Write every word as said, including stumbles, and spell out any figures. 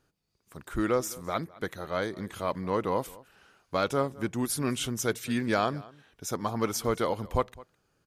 Von Köhlers Wandbäckerei in Graben-Neudorf. Walter, wir duzen uns schon seit vielen Jahren, deshalb machen wir das heute auch im Podcast.